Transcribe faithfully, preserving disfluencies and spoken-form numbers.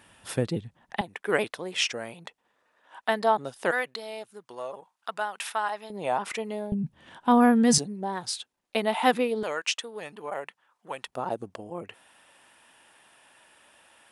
fitted, and greatly strained. And on the third day of the blow, about five in the afternoon, our mizzen-mast, in a heavy lurch to windward, went by the board.